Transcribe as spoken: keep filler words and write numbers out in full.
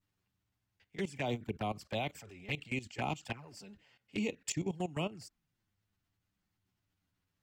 Here's a guy who could bounce back for the Yankees, Josh Donaldson. He hit two home runs